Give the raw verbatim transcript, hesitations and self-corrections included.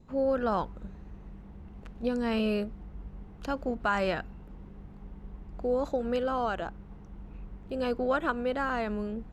พูดหรอกยังไงถ้ากูไปอ่ะกูก็คงไม่รอดอ่ะยังไงกูว่าทำไม่ได้อ่ะมึง